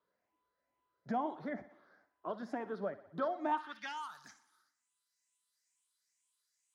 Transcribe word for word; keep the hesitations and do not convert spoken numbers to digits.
Don't, here, I'll just say it this way. Don't mess with God.